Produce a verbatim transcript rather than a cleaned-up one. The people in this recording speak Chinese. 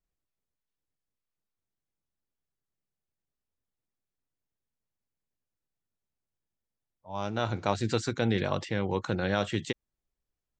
哇，那很高兴这次跟你聊天，我可能要去健